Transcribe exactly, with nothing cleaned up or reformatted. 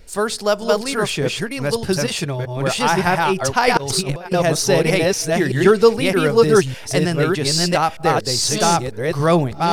first level of leadership, and that's positional. I have a title. Somebody has said, hey, you're the leader of this. And then they just stop there. They stop growing.